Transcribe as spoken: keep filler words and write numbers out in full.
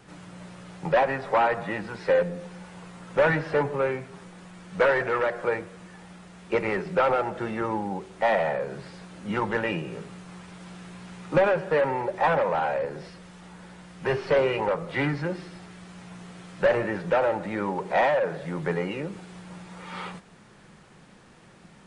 That is why Jesus said, very simply, very directly, it is done unto you as you believe. Let us then analyze this saying of Jesus, that it is done unto you as you believe.